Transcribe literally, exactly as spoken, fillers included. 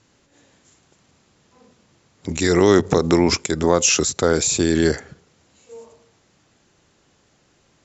герои подружки двадцать шестая серия